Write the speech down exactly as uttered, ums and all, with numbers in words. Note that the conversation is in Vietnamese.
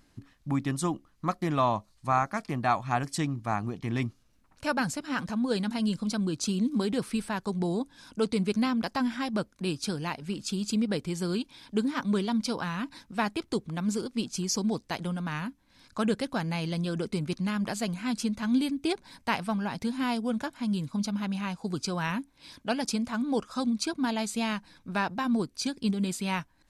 Bùi Tiến Dụng, Mắc Tiên Lò và các tiền đạo Hà Đức Chinh và Nguyễn Tiến Linh. Theo bảng xếp hạng tháng mười năm hai nghìn không trăm mười chín mới được FIFA công bố, đội tuyển Việt Nam đã tăng hai bậc để trở lại vị trí chín mươi bảy thế giới, đứng hạng mười lăm châu Á và tiếp tục nắm giữ vị trí số một tại Đông Nam Á. Có được kết quả này là nhờ đội tuyển Việt Nam đã giành hai chiến thắng liên tiếp tại vòng loại thứ hai World Cup hai nghìn không trăm hai mươi hai khu vực châu Á. Đó là chiến thắng một không trước Malaysia và ba một trước Indonesia.